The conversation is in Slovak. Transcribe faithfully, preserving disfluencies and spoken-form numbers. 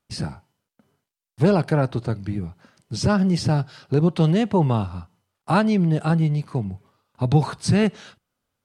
sa. Veľakrát to tak býva. Zahni sa, lebo to nepomáha. Ani mne, ani nikomu. A Boh chce,